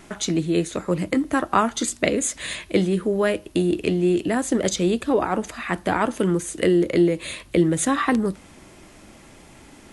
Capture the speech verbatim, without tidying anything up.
اللي هي يصلحوا لها انتر ارش سبيس، اللي هو اللي لازم اشيكها واعرفها حتى اعرف المس... المساحه المت...